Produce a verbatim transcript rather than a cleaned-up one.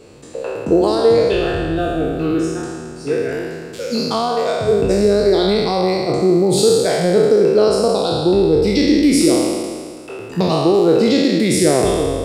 وأنا أنا يعني أنا أكون منصف. إحنا نبطل البلازما بعد مرور نتيجة البي سي آر بعد مرور نتيجة البي سي آر